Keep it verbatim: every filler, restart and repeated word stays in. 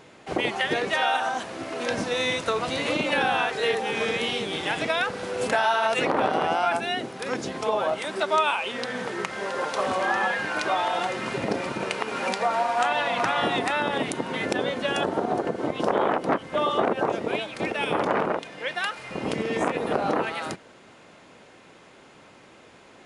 めちゃめちゃ苦しい時にはレフリーになぜかなぜかぶち壊すユクトパワーユクトパワーはいはいはいめちゃめちゃ厳しい人が V にくれたくれた